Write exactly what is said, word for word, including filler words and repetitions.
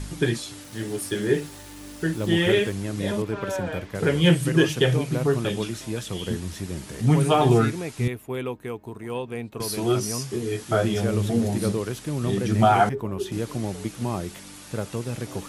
triste de você ver. Porque la mujer tenía miedo de presentar cargos, pero aceptó hablar con la policía sobre el incidente. ¿Puedes decirme qué fue lo que ocurrió dentro del camión? Dice a los investigadores que un hombre negro que conocía como Big Mike trató de recoger